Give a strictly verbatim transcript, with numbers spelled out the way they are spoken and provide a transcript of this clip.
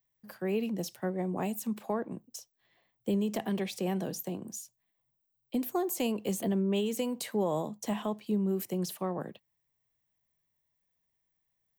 creating this program, why it's important. They need to understand those things. Influencing is an amazing tool to help you move things forward.